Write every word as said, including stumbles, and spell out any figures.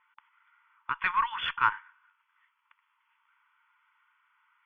А ты врушка.